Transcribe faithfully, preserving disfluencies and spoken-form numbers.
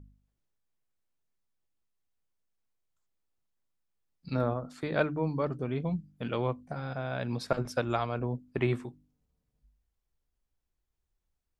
آه، في ألبوم برضو ليهم اللي هو بتاع المسلسل اللي عملوه ريفو.